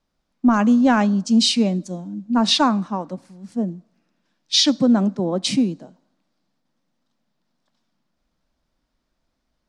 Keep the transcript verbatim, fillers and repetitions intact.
玛利亚已经选择那上好的福分，是不能夺去的。